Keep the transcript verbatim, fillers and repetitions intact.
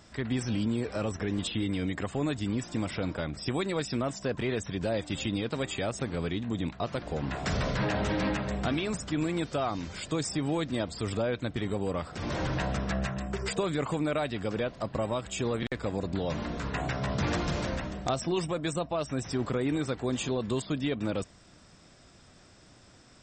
Без линии разграничения. У микрофона Денис Тимошенко. Сегодня восемнадцатое апреля, среда, и в течение этого часа говорить будем о таком. А Минск ныне там. Что сегодня обсуждают на переговорах? Что в Верховной Раде говорят о правах человека в ОРДЛО? А служба безопасности Украины закончила досудебное расследование